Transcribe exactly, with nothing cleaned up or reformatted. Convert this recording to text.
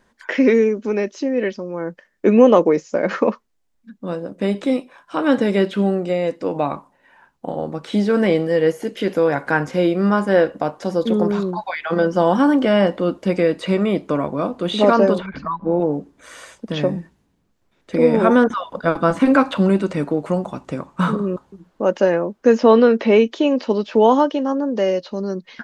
그분의 취미를 정말 응원하고 있어요. 맞아. 베이킹 하면 되게 좋은 게 또 막, 어, 막 기존에 있는 레시피도 약간 제 입맛에 맞춰서 조금 음, 바꾸고 이러면서 하는 게 또 되게 재미있더라고요. 또 시간도 맞아요, 잘 맞아요. 가고, 그쵸. 네. 되게 또, 하면서 약간 생각 정리도 되고 그런 것 같아요. 음, 맞아요. 그래서 저는 베이킹 저도 좋아하긴 하는데, 저는